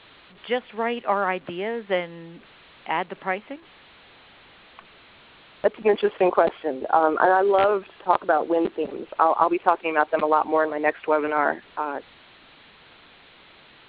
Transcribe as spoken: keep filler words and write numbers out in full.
just write our ideas and add the pricing? That's an interesting question, um, and I love to talk about win themes. I'll, I'll be talking about them a lot more in my next webinar. Uh,